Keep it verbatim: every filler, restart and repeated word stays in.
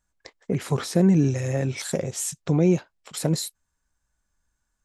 الفرسان ال الخ- الستمية، فرسان الس-